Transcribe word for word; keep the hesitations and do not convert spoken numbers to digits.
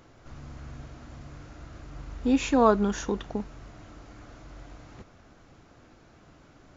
еще одну шутку